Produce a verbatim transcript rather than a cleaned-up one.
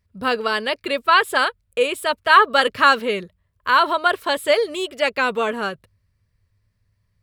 भगवानक कृपासँ एहि सप्ताह बरखा भेल। आब हमर फसिल नीक जकाँ बढ़त।